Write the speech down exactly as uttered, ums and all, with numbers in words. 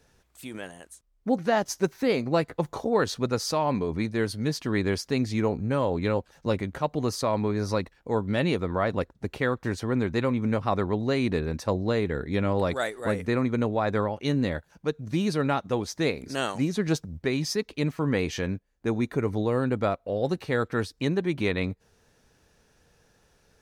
few minutes. Well, that's the thing. Like, of course, with a Saw movie, there's mystery. There's things you don't know. You know, like a couple of Saw movies, like, or many of them, right? Like the characters are in there. They don't even know how they're related until later. You know, like, right, right. like they don't even know why they're all in there. But these are not those things. No. These are just basic information that we could have learned about all the characters in the beginning.